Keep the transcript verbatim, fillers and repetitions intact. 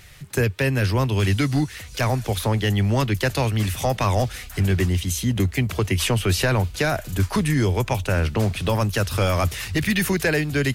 peine à joindre les deux bouts. quarante pour cent gagnent moins de quatorze mille francs par an. Ils ne bénéficient d'aucune protection sociale en cas de coup dur. Reportage donc dans vingt-quatre heures. Et puis du foot à la une de l'équipe.